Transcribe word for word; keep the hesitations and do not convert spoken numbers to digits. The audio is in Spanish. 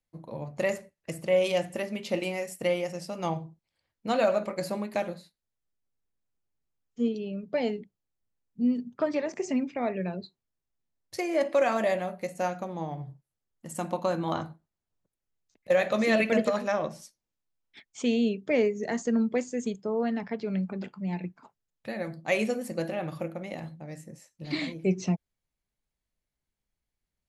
o tres estrellas, tres Michelin estrellas, eso no. No, la verdad, porque son muy caros. Sí, pues, mm, ¿consideras que están infravalorados? Sí, es por ahora, ¿no? Que está como, está un poco de moda. Pero hay comida Sí, rica pero en yo, todos lados. sí, pues, hasta en un puestecito en la calle uno encuentra comida rica. Claro, ahí es donde se encuentra la mejor comida, a veces, en la calle. Exacto.